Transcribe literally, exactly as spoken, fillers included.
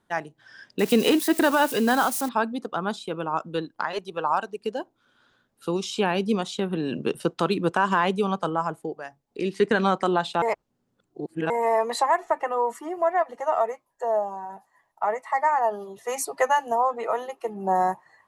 عليه. لكن إيه الفكرة بقى في إن أنا أصلًا حواجبي تبقى ماشية بالع بال عادي بالعرض كده، في وشي عادي ماشية في ال ب في الطريق بتاعها عادي وأنا أطلّعها لفوق بقى، إيه الفكرة إن أنا أطلّع الشعر آآ وفي آآ مش عارفة كانوا في مرّة قبل كده قريت قريت حاجة على الفيس وكده إن هو بيقول لِك إن